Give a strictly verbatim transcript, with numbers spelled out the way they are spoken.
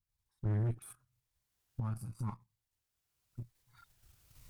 C'est- Ouais, c'est ça.